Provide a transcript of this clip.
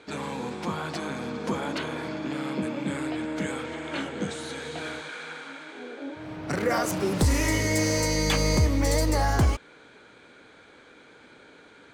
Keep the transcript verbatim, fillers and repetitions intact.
Разбуди меня.